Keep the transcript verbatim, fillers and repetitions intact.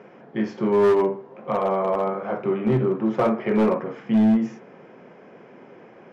is to uh have to you need to do some payment of the fees